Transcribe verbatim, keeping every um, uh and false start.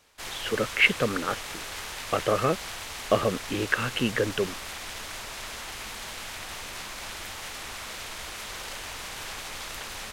सुरक्षितं नास्ति, अतः अहम् एकाकी गन्तुम्